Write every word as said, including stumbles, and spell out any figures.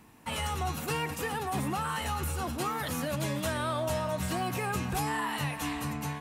I am a victim of my own self-worth, and now I wanna take it back.